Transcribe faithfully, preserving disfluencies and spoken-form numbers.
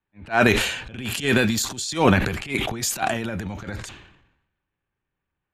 richieda discussione, perché questa è la democrazia.